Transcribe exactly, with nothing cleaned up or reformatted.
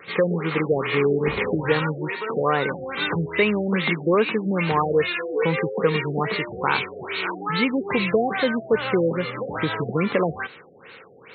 Somos brigadeiros, fizemos história. Com cem anos de doces memórias, conquistamos o nosso espaço. Digo coberta de certeza que o que vem pela